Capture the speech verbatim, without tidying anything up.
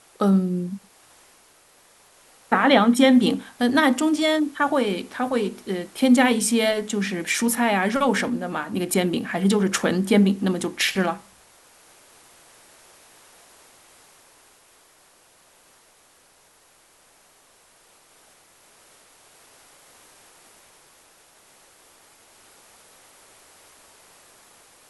嗯，杂粮煎饼，呃，那中间它会它会呃添加一些就是蔬菜啊、肉什么的嘛？那个煎饼还是就是纯煎饼，那么就吃了。